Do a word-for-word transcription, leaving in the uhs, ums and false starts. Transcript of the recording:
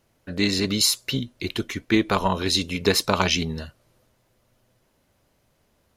des hélices π est occupée par un résidu d'asparagine.